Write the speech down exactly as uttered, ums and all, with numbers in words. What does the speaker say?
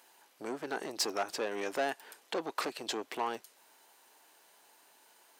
moving that into that area there, double clicking to apply,